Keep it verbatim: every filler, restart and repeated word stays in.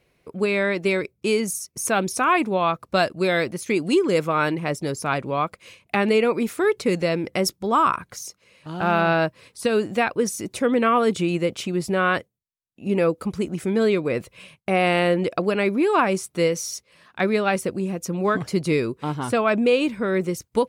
where there is some sidewalk, but where the street we live on has no sidewalk, and they don't refer to them as blocks. Oh. Uh, so that was terminology that she was not, you know, completely familiar with. And when I realized this, I realized that we had some work to do. Uh-huh. So I made her this book